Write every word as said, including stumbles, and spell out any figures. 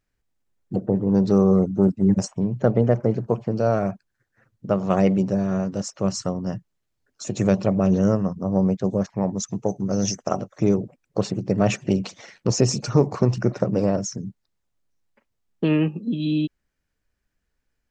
Dependendo do, do dia, assim, também depende um pouquinho da, da vibe da, da situação, né? Se eu estiver trabalhando, normalmente eu gosto de uma música um pouco mais agitada, porque eu consigo ter mais pique. Não sei se tu contigo também é assim. Sim,